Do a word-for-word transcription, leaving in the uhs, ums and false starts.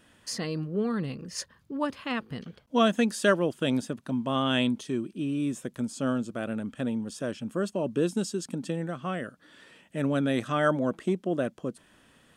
Same warnings. What happened? Well, I think several things have combined to ease the concerns about an impending recession. First of all, businesses continue to hire. And when they hire more people, that puts